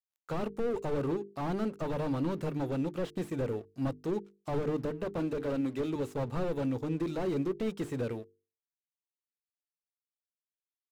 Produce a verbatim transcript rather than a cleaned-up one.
Karpov ಅವರು ಆನಂದ್ ಅವರ ಮನೋಧರ್ಮವನ್ನು ಪ್ರಶ್ನಿಸಿದರು ಮತ್ತು ಅವರು ದೊಡ್ಡ ಪಂದ್ಯಗಳನ್ನು ಗೆಲ್ಲುವ ಸ್ವಭಾವವನ್ನು ಹೊಂದಿಲ್ಲ ಎಂದು ಟೀಕಿಸಿದರು.